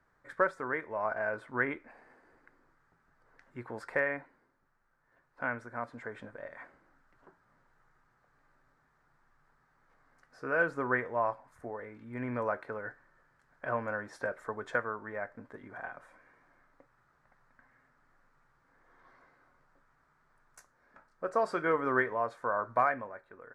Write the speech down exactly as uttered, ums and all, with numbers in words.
express the rate law as rate equals K times the concentration of A. So that is the rate law for a unimolecular elementary step for whichever reactant that you have. Let's also go over the rate laws for our bimolecular